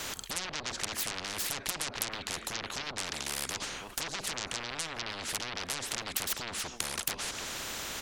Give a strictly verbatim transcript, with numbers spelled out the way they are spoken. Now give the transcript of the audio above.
L'audodescrizione è fiocchetta tramite Q R code a rilievo posizionato nell'angolo inferiore destro di ciascun supporto.